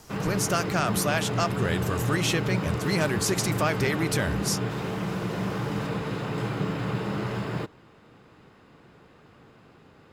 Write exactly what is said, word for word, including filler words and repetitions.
Quince.com slash upgrade for free shipping and three sixty-five day returns.